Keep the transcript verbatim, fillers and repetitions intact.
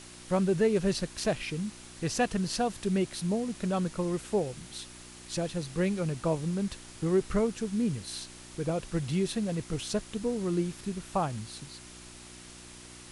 From the day of his accession, he set himself to make small economical reforms, such as bring on a government the reproach of meanness, without producing any perceptible relief to the finances.